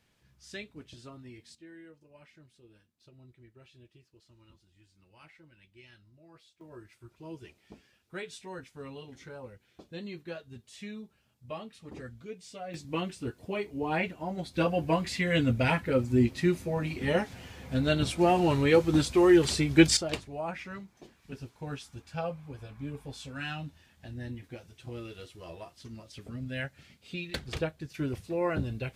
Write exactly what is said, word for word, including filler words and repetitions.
Sink, which is on the exterior of the washroom so that someone can be brushing their teeth while someone else is using the washroom. And again, more storage for clothing. Great storage for a little trailer. Then you've got the two bunks, which are good sized bunks. They're quite wide, almost double bunks here in the back of the two forty Air. And then as well, when we open this door, you'll see good sized washroom with, of course, the tub with a beautiful surround. And then you've got the toilet as well. Lots and lots of room there. Heat is ducted through the floor and then ducted